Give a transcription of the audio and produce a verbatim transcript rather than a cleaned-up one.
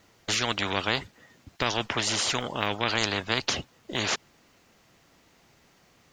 Région du Loiret, par opposition à Loiret-l'Évêque et Fréthun.